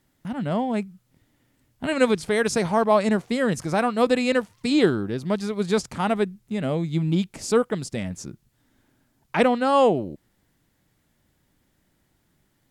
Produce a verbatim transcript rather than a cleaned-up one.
I don't know, like, I don't even know if it's fair to say Harbaugh interference because I don't know that he interfered as much as it was just kind of a, you know, unique circumstances. I don't know.